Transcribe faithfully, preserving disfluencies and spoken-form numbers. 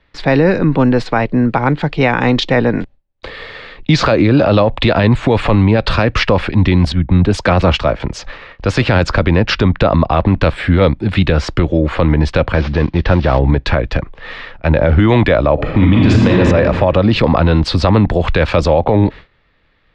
Fälle im bundesweiten Bahnverkehr einstellen. Israel erlaubt die Einfuhr von mehr Treibstoff in den Süden des Gazastreifens. Das Sicherheitskabinett stimmte am Abend dafür, wie das Büro von Ministerpräsident Netanyahu mitteilte. Eine Erhöhung der erlaubten Mindestmenge sei erforderlich, um einen Zusammenbruch der Versorgung